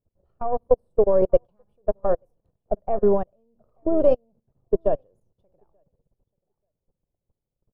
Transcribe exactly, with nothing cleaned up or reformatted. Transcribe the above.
powerful story that captured the hearts of everyone, including the judges.